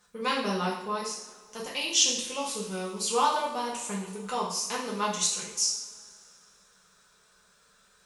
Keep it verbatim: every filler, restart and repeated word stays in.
Remember, likewise, that the ancient philosopher was rather a bad friend of the gods and the magistrates.